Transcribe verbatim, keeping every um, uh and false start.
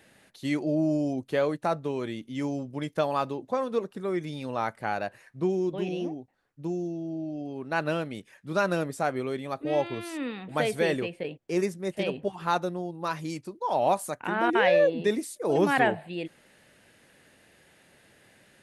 Que o. Que é o Itadori e o bonitão lá do. Qual é o nome do que loirinho lá, cara? Do. Loirinho? Do. Do. Nanami. Do Nanami, sabe? O loirinho lá com óculos. Hum, O mais sei, sei, velho. sei, sei. Eles metendo Sei. porrada no Marrito. Nossa, aquilo dali é Ai, que delicioso. maravilha.